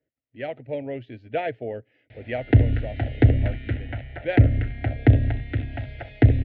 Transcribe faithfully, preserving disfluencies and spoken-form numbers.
The Al Capone roast is to die for, but the Al Capone sausage is arguably better.